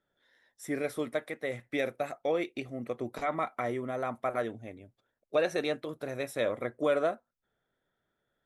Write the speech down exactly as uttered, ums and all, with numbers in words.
Si resulta que te despiertas hoy y junto a tu cama hay una lámpara de un genio, ¿cuáles serían tus tres deseos? Recuerda